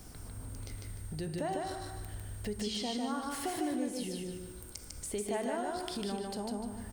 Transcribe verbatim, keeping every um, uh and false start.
De peur, Petit Chat Noir ferme les yeux. C'est alors qu'il entend